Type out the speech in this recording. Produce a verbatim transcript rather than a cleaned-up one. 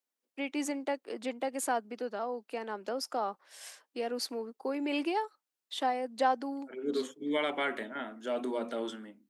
प्रीति जिंटा जिंटा के साथ भी तो था वो, क्या नाम था उसका यार उस मूवी, कोई मिल गया शायद, जादू। अरे वो तो शुरू वाला पार्ट है ना, जादू आता है उसमें।